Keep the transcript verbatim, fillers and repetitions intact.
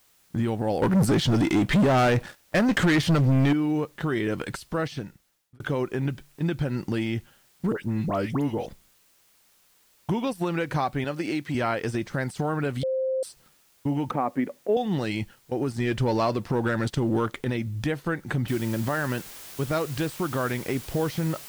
the overall organization of the A P I, and the creation of new creative expression, the code ind- independently written by Google. Google's limited copying of the A P I is a transformative use. Google copied only what was needed to allow the programmers to work in a different computing environment without disregarding a portion